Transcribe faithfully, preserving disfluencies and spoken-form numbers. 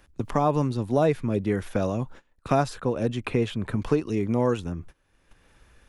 The problems of life, my dear fellow, classical education completely ignores them.